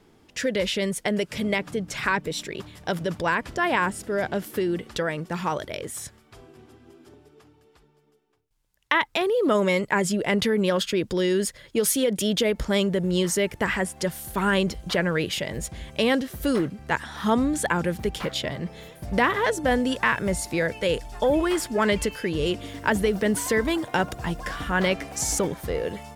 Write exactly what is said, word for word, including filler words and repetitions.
traditions, and the connected tapestry of the Black diaspora of food during the holidays. At any moment as you enter Neal Street Blues, you'll see a D J playing the music that has defined generations and food that hums out of the kitchen. That has been the atmosphere they always wanted to create as they've been serving up iconic soul food.